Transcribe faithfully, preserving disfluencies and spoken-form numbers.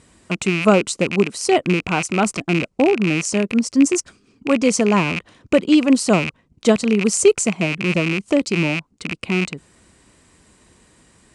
Two votes that would have certainly passed muster under ordinary circumstances were disallowed, but even so, Jutterly was six ahead with only thirty more to be counted.